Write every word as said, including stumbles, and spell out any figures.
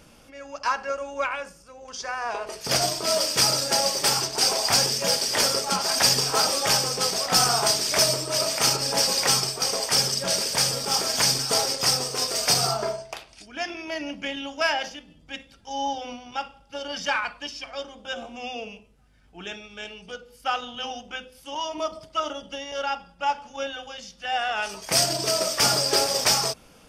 وقدر وعز وشان ولمن بالواجب بتقوم ما بترجع تشعر بهموم، ولمن بتصلي وبتصوم بترضي ربك والوجدان.